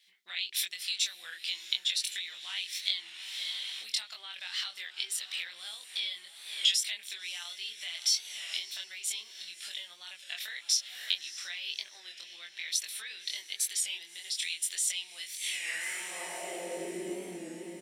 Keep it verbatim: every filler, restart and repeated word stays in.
right, for the future work and, and just for your life. And we talk a lot about how there is a parallel in just kind of the reality that in fundraising, you put in a lot of effort and you pray and only the Lord bears the fruit. And it's the same in ministry. It's the same with